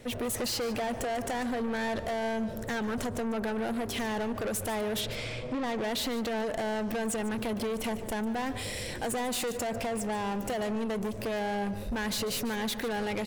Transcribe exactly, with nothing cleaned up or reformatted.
Most büszkeséggel tölt el, hogy már uh, elmondhatom magamról, hogy három korosztályos világversenyről uh, bronzérmeket gyűjthettem be. Az elsőtől kezdve tényleg mindegyik uh, más és más különleges